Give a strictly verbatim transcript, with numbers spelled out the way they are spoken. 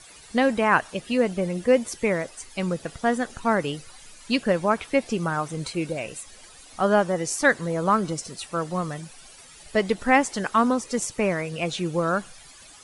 No doubt, if you had been in good spirits and with a pleasant party, you could have walked fifty miles in two days, although that is certainly a long distance for a woman. But depressed and almost despairing as you were,